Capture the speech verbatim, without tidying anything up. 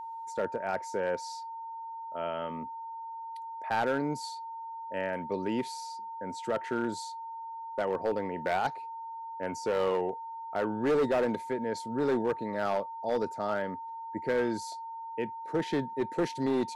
start to access um, patterns and beliefs and structures that were holding me back. And so I really got into fitness, really working out all the time, because it pushed it pushed me